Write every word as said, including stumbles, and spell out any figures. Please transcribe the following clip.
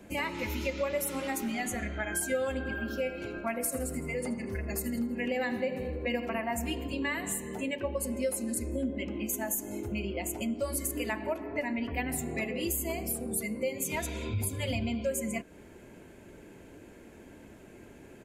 que fije cuáles son las medidas de reparación y que fije cuáles son los criterios de interpretación es muy relevante, pero para las víctimas tiene poco sentido si no se cumplen esas medidas. Entonces, que la Corte Interamericana supervise sus sentencias es un elemento esencial.